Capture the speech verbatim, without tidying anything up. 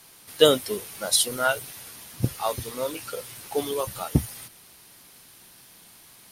tanto nacional, autonómica como local.